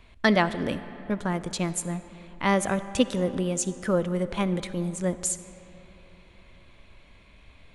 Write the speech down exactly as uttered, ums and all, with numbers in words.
"Undoubtedly," replied the Chancellor, as articulately as he could with a pen between his lips.